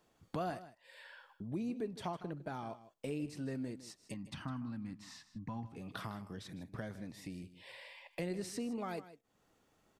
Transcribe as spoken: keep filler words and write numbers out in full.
But we've been talking about age limits and term limits, both in Congress and the presidency. And it just seemed like